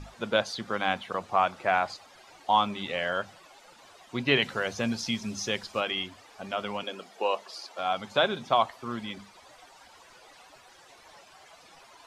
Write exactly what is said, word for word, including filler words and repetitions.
the best Supernatural podcast on the air. We did it, Chris. End of season six, buddy. Another one in the books. Uh, I'm excited to talk through the